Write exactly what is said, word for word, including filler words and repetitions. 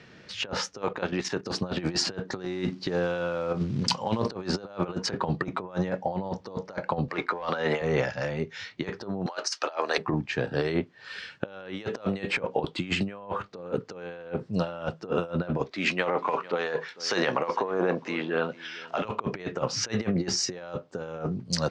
Často každý se to snaží vysvětlit. Ono to vyzerá velice komplikovaně, ono to tak komplikované je, hej. Je k tomu mať správné kľúče, hej. Je tam niečo o týždňoch, to, to je, to, nebo týždňorokoch, to je sedem rokov jeden týždeň a dokopy je tam sedemdesiat